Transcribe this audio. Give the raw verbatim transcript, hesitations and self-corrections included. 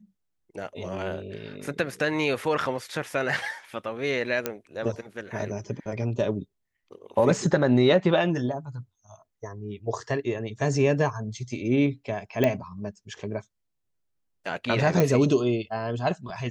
لا ما بس انت يعني مستني فوق ال خمستاشر سنة فطبيعي لازم اللعبة ده تنزل ده ده حلو. هتبقى جامدة قوي. هو في بس تمنياتي بقى ان اللعبة تبقى يعني مختلف، يعني فيها زيادة عن جي تي ايه ك... كلعبة عامة مش كجرافيك. انا اكيد مش عارف هيبقى فيه. هيزودوا ايه، انا مش عارف